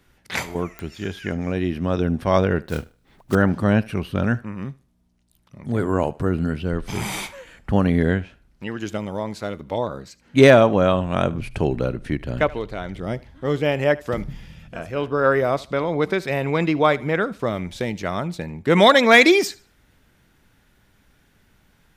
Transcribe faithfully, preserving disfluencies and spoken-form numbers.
I worked with this young lady's mother and father at the Graham Cranchel Center. Mm-hmm. Okay. We were all prisoners there for twenty years. You were just on the wrong side of the bars. Yeah, well, I was told that a few times. A couple of times, right? Roseanne Heck from uh, Hillsborough Area Hospital with us, and Wendy White-Mitter from Saint John's. And good morning, ladies.